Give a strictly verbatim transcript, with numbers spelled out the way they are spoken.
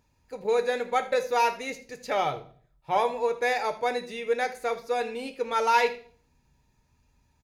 भोजन बड्ड स्वादिष्ट छल। हम ओतय अपन जीवनक सबसँ नीक मलाई